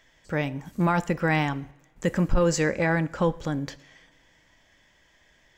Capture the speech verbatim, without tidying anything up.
Martha Graham, the composer Aaron Copland,